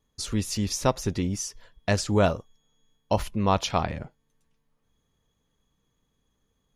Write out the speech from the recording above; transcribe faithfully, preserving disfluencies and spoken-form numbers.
receive subsidies as well, often much higher.